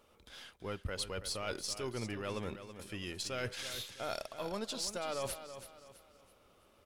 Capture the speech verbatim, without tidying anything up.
WordPress website, it's still going to be relevant for you. So uh, I want to just start off